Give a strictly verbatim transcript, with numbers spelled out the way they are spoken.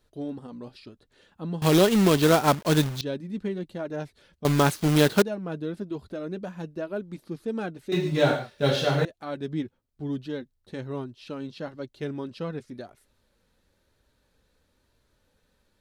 قوم همراه شد. اما حالا این ماجرا ابعاد جدیدی پیدا کرده است و مسمومیت‌ها در مدارس دخترانه به حداقل بیست و سه مدرسه دیگر در شهرهای اردبیل، بروجرد، تهران، شاهینشهر و کرمانشاه رسیده است.